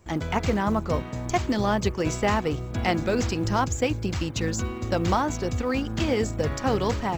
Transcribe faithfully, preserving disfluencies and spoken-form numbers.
An economical, technologically savvy, and boasting top safety features, the Mazda three is the total package.